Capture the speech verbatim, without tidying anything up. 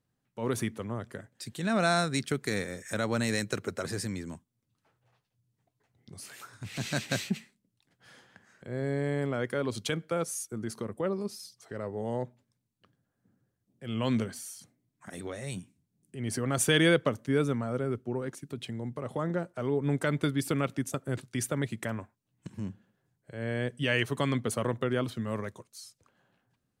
Pobrecito, ¿no? Acá. Sí, ¿quién habrá dicho que era buena idea interpretarse a sí mismo? No sé. En la década de los ochentas, el disco de Recuerdos se grabó en Londres. Ay, güey. Inició una serie de partidas de madre de puro éxito chingón para Juanga. Algo nunca antes visto en un artista, artista mexicano. Uh-huh. eh, y ahí fue cuando empezó a romper ya los primeros récords.